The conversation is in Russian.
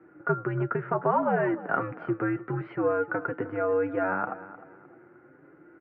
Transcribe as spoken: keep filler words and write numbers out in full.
как бы не кайфовала, там, типа, и тусила, как это делала я.